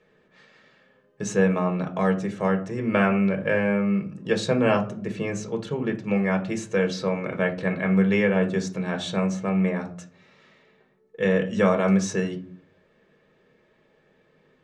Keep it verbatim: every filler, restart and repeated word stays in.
hur säger man, arty-farty, men eh, jag känner att det finns otroligt många artister som verkligen emulerar just den här känslan med att eh, göra musik